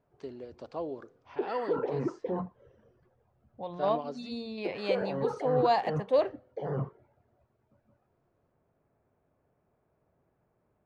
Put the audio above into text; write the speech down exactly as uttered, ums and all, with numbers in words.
التطور، حققوا إنجاز. فاهمة والله قصدي؟ يعني بص، هو اتاتورك